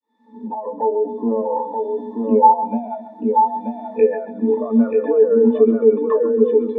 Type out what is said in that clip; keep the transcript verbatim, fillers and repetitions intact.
You're on that, you're on that, and on that player should have been perfect.